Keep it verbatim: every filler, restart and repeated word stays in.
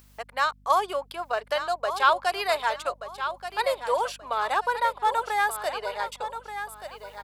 બાળકના અયોગ્ય વર્તનનો બચાવ કરી રહ્યા છો અને દોષ મારા પર નાખવાનો પ્રયાસ કરી રહ્યા છો.